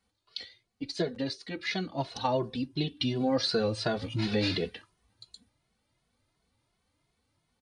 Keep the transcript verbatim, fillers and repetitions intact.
It's a description of how deeply tumor cells have invaded.